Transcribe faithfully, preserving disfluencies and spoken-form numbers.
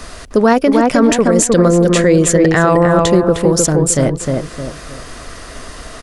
The wagon had come to rest among the trees an hour or two before sunset.